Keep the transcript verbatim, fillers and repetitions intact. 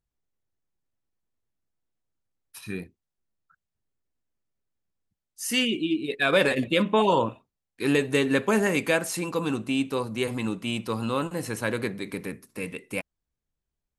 Sí. Sí, y, y, a ver, el tiempo, le, de- le puedes dedicar cinco minutitos, diez minutitos, no es necesario que te, que te, te, te